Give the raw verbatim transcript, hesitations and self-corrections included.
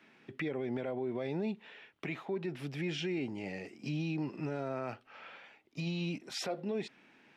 Первой мировой войны приходит в движение. И, и с одной стороны,